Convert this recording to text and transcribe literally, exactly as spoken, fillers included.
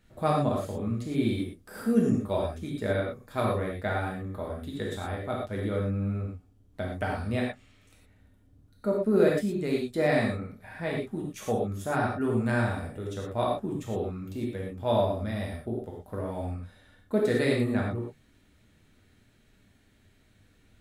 ความเหมาะสมที่ขึ้นก่อนที่จะเข้ารายการก่อนที่จะฉายภาพยนตร์ต่างๆเนี่ยก็เพื่อที่จะแจ้งให้ผู้ชมทราบล่วงหน้าโดยเฉพาะผู้ชมที่เป็นพ่อแม่ผู้ปกครองก็จะได้แนะนำลูก